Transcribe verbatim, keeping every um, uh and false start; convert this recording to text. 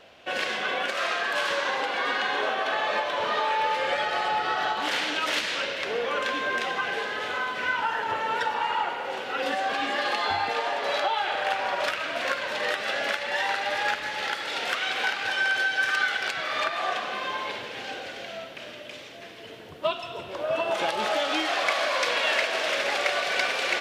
Service perdu.